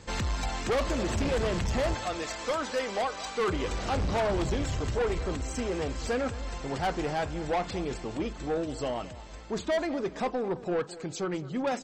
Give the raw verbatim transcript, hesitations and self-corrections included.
Welcome to C N N ten on this Thursday, March thirtieth. I'm Carl Azuz, reporting from the C N N Center, and we're happy to have you watching as the week rolls on. We're starting with a couple reports concerning U S